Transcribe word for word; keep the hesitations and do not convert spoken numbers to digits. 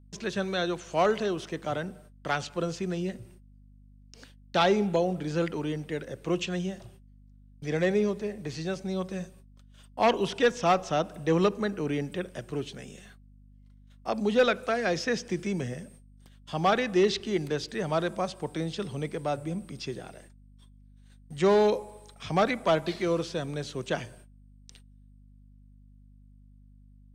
विश्लेषण में जो फॉल्ट है उसके कारण ट्रांसपेरेंसी नहीं है, time bound result oriented approach नहीं है, निर्णय नहीं होते, डिसीजंस नहीं होते हैं, और उसके साथ साथ डेवलपमेंट ओरिएंटेड अप्रोच नहीं है। अब मुझे लगता है ऐसे स्थिति में हमारे देश की इंडस्ट्री, हमारे पास पोटेंशियल होने के बाद भी हम पीछे जा रहे हैं। जो हमारी पार्टी की ओर से हमने सोचा है